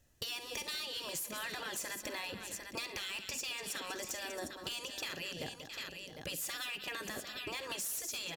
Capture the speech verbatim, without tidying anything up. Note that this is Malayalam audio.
എന്തിനാ ഈ മിസ് വേൾഡ് മത്സരത്തിനായി ഞാൻ ഡയറ്റ് ചെയ്യാൻ സമ്മതിച്ചതെന്ന് എനിക്കറിയില്ല. പിസ്സ കഴിക്കണത് ഞാൻ മിസ് ചെയ്യാ.